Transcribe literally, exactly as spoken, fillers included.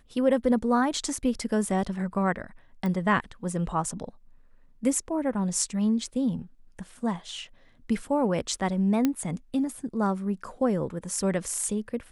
He would have been obliged to speak to Cosette of her garter, and that was impossible. This bordered on a strange theme, the flesh, before which that immense and innocent love recoiled with a sort of sacred